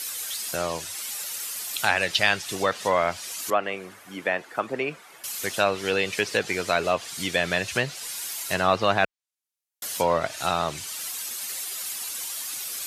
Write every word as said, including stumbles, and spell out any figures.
So I had a chance to work for a running event company, which I was really interested because I love event management. And I also had for um,